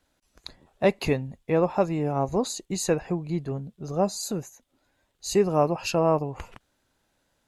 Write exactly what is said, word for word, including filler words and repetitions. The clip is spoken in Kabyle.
Akken, iṛuḥ ad yeɛḍes, iserreḥ i ugidun, dɣa ṣṣebet, sired ɣer uḥecṛaṛuf.